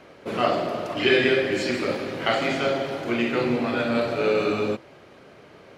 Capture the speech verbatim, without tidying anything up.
خاص جاريه بصفه حثيثه واللي كونه معناها